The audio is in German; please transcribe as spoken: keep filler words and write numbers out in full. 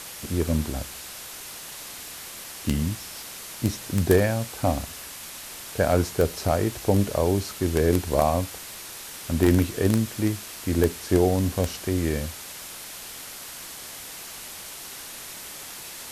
ihrem Blatt. Dies ist der Tag, der als der Zeitpunkt ausgewählt ward, an dem ich endlich die Lektion verstehe.